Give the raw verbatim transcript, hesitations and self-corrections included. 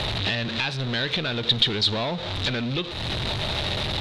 And as an American, I looked into it as well, and it looked